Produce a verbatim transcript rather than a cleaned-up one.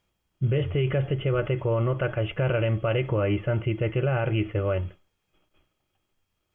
Beste ikastetxe bateko nota kaxkarraren parekoa izan zitekeela argi zegoen.